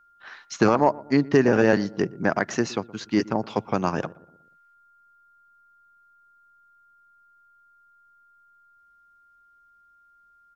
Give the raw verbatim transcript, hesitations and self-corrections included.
C'était vraiment une télé-réalité, mais axée sur tout ce qui était entrepreneuriat.